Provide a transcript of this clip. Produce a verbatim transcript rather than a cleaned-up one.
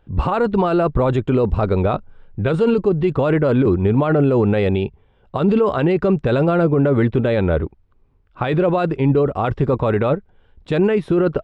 భారత్మాల ప్రాజెక్టులో భాగంగా డజన్ల కొద్దీ కారిడార్లు నిర్మాణంలో ఉన్నాయని, అందులో అనేకం తెలంగాణ గుండా వెళ్తున్నాయన్నారు. హైదరాబాద్ ఇండోర్ ఆర్థిక కారిడార్, చెన్నై సూరత్